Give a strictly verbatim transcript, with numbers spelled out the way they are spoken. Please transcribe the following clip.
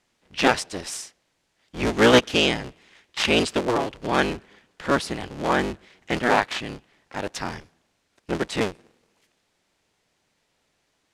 justice. You really can change the world one person and one interaction at a time. Number two,